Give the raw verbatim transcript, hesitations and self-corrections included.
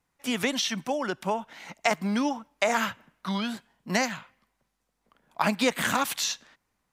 de vendt symbolet på, at nu er Gud nær. Og han giver kraft